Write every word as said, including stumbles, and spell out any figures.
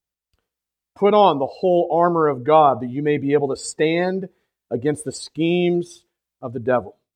Put on the whole armor of God that you may be able to stand against the schemes of the devil.